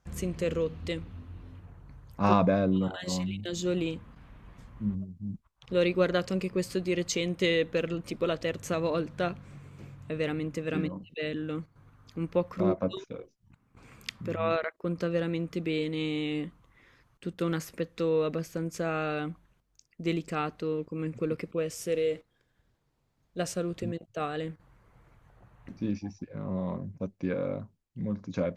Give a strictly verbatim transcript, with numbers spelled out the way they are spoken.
interrotte con Ah, bello, Madonna. Angelina Jolie. Mhm. L'ho riguardato anche questo di recente per l- tipo la terza volta. È veramente, Sì, no? veramente bello. Un po' Ah, crudo, pazzesco. Mhm. però racconta veramente bene tutto un aspetto abbastanza delicato come quello che può essere la salute mentale. Sì, sì, sì, no, infatti è molto, cioè,